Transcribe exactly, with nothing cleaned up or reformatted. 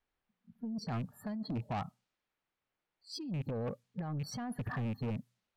分享三句话：信德让瞎子看见，